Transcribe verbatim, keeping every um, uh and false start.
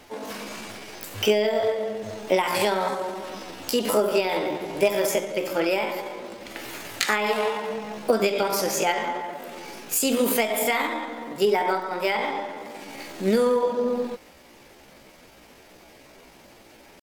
que l'argent qui provient des recettes pétrolières aille aux dépenses sociales. Si vous faites ça, dit la Banque mondiale, nous